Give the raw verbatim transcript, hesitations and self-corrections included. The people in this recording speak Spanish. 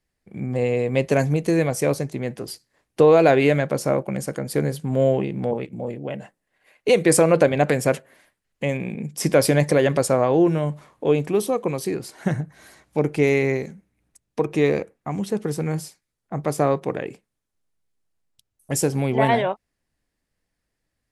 Me, me transmite demasiados sentimientos. Toda la vida me ha pasado con esa canción, es muy, muy, muy buena. Y empieza uno también a pensar en situaciones que le hayan pasado a uno o incluso a conocidos, porque, porque a muchas personas han pasado por ahí. Esa es muy buena. Claro.